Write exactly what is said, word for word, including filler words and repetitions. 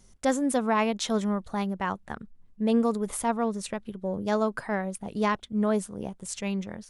Dozens of ragged children were playing about them, mingled with several disreputable yellow curs that yapped noisily at the strangers.